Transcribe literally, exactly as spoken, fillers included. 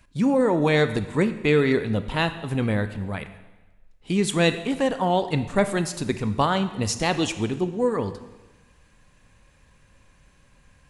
You are aware of the Great Barrier in the path of an American writer. He is read, if at all, in preference to the combined and established wit of the world.